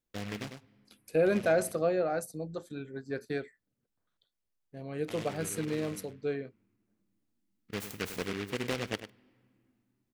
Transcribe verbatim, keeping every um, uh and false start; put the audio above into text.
تخيل انت عايز تغير، عايز تنضف الرادياتير، يعني ميته بحس ان هي مصدية. بس بس الراديتير ده انا فاتحه.